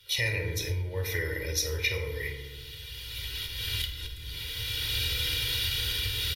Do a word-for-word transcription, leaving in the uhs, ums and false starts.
cannons in warfare as artillery.